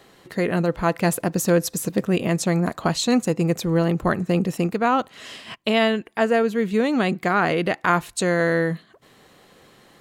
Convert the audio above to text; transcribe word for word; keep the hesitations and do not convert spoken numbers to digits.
create another podcast episode specifically answering that question, because I think it's a really important thing to think about. And as I was reviewing my guide after